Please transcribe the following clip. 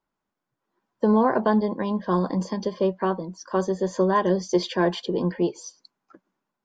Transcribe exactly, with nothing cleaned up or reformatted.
The more abundant rainfall in Santa Fe Province causes the Salados discharge to increase.